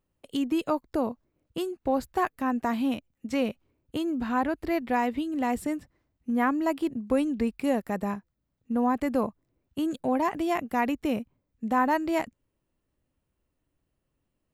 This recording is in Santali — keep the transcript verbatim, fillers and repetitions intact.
ᱤᱫᱤ ᱚᱠᱛᱚ ᱤᱧ ᱯᱚᱥᱛᱟᱜ ᱠᱟᱱ ᱛᱟᱦᱮᱸ ᱡᱮ ᱤᱧ ᱵᱷᱟᱨᱚᱛ ᱨᱮ ᱰᱨᱟᱭᱵᱷᱤᱝ ᱞᱟᱭᱥᱮᱱᱥ ᱧᱟᱢ ᱞᱟᱹᱜᱤᱫ ᱵᱟᱹᱧ ᱨᱤᱠᱟᱹ ᱟᱠᱟᱫᱟ ᱾ ᱱᱚᱶᱟ ᱛᱮᱫᱚ ᱤᱧ ᱚᱲᱟᱜ ᱨᱮᱭᱟᱜ ᱜᱟᱹᱰᱤᱛᱮ ᱫᱟᱬᱟᱱ ᱨᱮᱭᱟᱜ